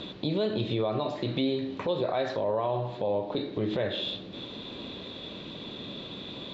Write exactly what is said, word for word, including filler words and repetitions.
Even if you are not sleepy, close your eyes for a while for a quick refresh.